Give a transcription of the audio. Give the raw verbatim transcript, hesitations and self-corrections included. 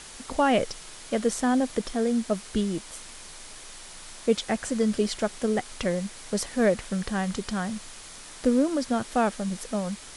quiet, yet the sound of the telling of beads, which accidentally struck the lectern, was heard from time to time. The room was not far from his own,